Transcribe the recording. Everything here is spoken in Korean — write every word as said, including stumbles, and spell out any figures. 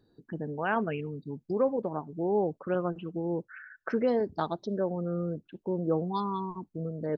어떻게 된 거야? 막 이러면서 물어보더라고. 그래가지고 그게 나 같은 경우는 조금 영화 보는데